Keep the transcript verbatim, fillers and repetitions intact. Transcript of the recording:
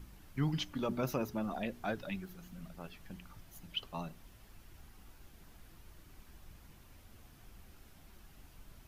Jugendspieler besser als meine Alteingesessenen, Alter. Ich könnte kotzen im Strahl.